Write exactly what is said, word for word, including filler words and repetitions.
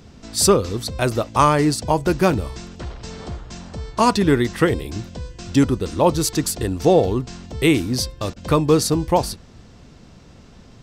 serves as the eyes of the gunner. Artillery training, due to the logistics involved, is a cumbersome process.